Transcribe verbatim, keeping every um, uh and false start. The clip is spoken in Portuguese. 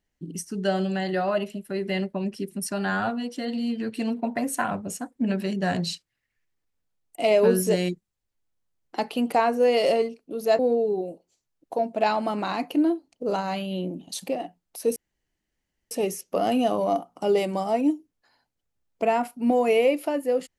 estudando melhor, enfim, foi vendo como que funcionava e que ele viu que não compensava, sabe? Na verdade, É, o Zé, fazer. aqui em casa, é, é, o Zé o- comprar uma máquina lá em, acho que é, não sei se é Espanha ou a- Alemanha, para moer e fazer o